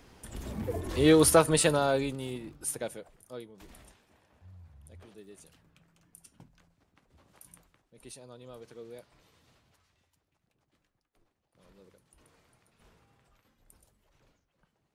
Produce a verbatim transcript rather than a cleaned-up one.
I ustawmy się na linii strefy. Oli mówi. Jak już dojdziecie. Jakieś anonima wytroluje. O, dobra.